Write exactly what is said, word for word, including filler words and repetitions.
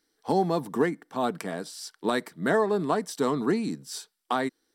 home of great podcasts like Marilyn Lightstone Reads, I